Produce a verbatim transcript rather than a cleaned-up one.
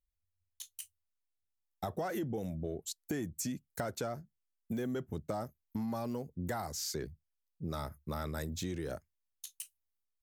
Akwa Ibom bụ steeti kacha na-emepụta mmanụ gaasị na na Naịjirịa.